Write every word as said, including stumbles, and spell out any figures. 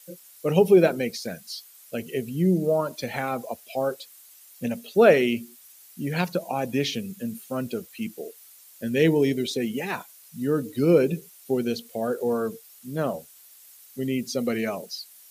but hopefully that makes sense. Like if you want to have a part in a play, you have to audition in front of people, and they will either say, yeah, you're good for this part, or no, we need somebody else.